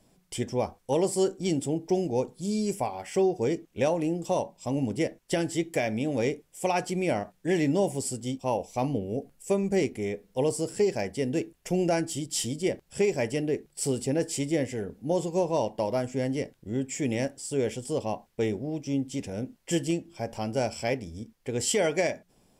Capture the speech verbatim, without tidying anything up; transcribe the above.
提出啊，俄罗斯应从中国依法收回辽宁号航空母舰，将其改名为弗拉基米尔·日里诺夫斯基号航母，分配给俄罗斯黑海舰队，充当其旗舰。黑海舰队此前的旗舰是莫斯科号导弹巡洋舰，于去年四月十四号被乌军击沉，至今还躺在海底。这个谢尔盖